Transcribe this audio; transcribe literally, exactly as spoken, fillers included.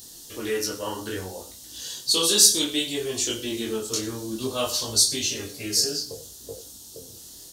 calculates the boundary wall. So this will be given, should be given for you. We do have some special cases.